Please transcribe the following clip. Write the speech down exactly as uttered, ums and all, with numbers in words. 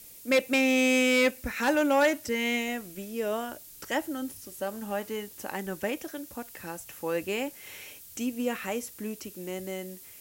Mep, mep. Hallo Leute, wir treffen uns zusammen heute zu einer weiteren Podcast-Folge, die wir heißblütig nennen,